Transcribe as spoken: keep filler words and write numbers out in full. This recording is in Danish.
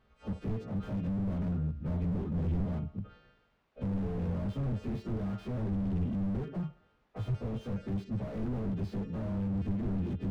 Okay, omkring indvandrerne var imod med indvandringen. Øh, og så festede jeg aktier i, i Møller, og så fortsatte festen for alvor i december, og vi fik jo et